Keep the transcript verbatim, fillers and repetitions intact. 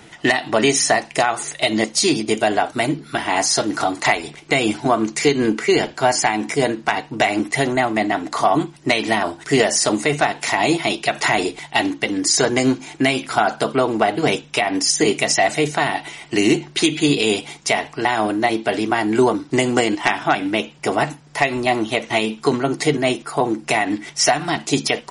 และบริษัท Gulf Energy Development มหาชนของไทยได้ร่วมทุนเพื่อก่อสร้างเขื่อนปากแบงเทิงแนวแม่น้ำของในลาวเพื่อส่งไฟฟ้าขายให้กับไทยอันเป็นส่วนหนึ่งในข้อตกลงว่าด้วยการซื้อกระแสไฟฟ้าหรือ พี พี เอ จากลาวในปริมาณรวม หนึ่งพันห้าร้อย เมกะวัตต์ทั้งยังเฮ็ดให้กลุ่มลงทุนในโครงการสามารถที่จะ